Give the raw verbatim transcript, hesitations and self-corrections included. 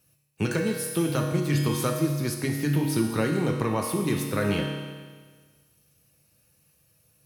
Наконец, стоит отметить, что в соответствии с Конституцией Украины правосудие в стране